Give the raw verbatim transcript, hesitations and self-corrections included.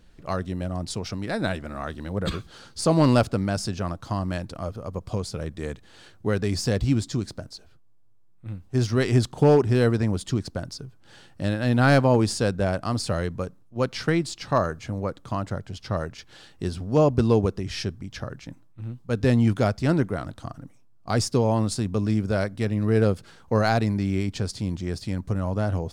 argument on social media, not even an argument, whatever. Someone left a message on a comment of, of a post that I did where they said he was too expensive. Mm-hmm. His his quote, his everything was too expensive. And and I have always said that, I'm sorry, but what trades charge and what contractors charge is well below what they should be charging. Mm-hmm. But then you've got the underground economy. I still honestly believe that getting rid of or adding the H S T and G S T and putting all that whole